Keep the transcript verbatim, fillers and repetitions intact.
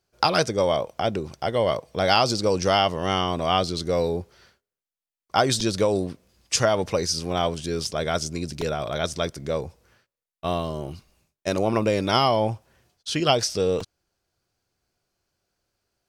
I like to go out. I do. I go out. Like, I'll just go drive around, or I'll just go. I used to just go travel places when I was just like, I just need to get out. Like, I just like to go. Um, and the woman I'm dating now, she likes to.